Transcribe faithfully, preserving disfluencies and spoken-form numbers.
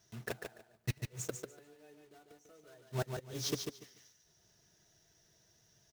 Cara, essa vai me dar saudade. Mas, mas